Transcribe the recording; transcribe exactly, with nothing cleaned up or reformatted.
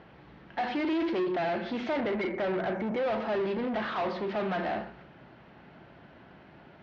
A few days later, he sent the victim a video of her leaving the house with her mother.